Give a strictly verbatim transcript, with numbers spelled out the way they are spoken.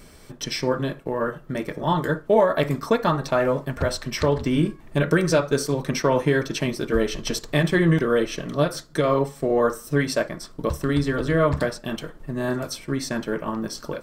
to shorten it or make it longer, or I can click on the title and press Control D, and it brings up this little control here to change the duration. Just enter your new duration. Let's go for three seconds. We'll go three zero zero and press enter, and then let's recenter it on this clip.